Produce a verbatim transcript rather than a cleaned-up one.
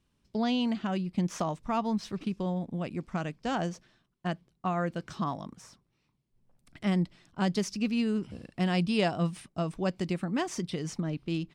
explain how you can solve problems for people, what your product does, at, are the columns. And uh, just to give you an idea of, of what the different messages might be,